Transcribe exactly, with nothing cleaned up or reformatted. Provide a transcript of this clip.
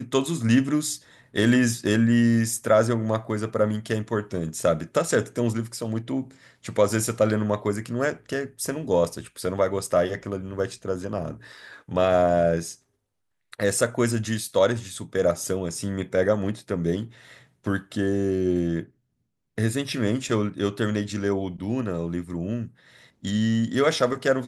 todos os livros eles, eles trazem alguma coisa pra mim que é importante, sabe? Tá certo, tem uns livros que são muito. Tipo, às vezes você tá lendo uma coisa que não é, que é- você não gosta, tipo, você não vai gostar e aquilo ali não vai te trazer nada. Mas essa coisa de histórias de superação, assim, me pega muito também, porque recentemente eu, eu terminei de ler o Duna, o livro um e eu achava que era